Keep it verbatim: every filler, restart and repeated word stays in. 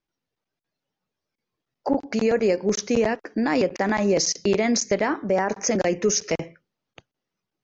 Cookie horiek guztiak nahi eta nahi ez irenstera behartzen gaituzte.